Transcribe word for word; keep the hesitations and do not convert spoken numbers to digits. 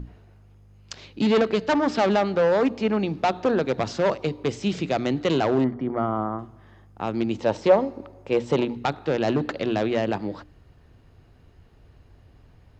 Y de lo que estamos hablando hoy tiene un impacto en lo que pasó específicamente en la última administración, que es el impacto de la L U C en la vida de las mujeres.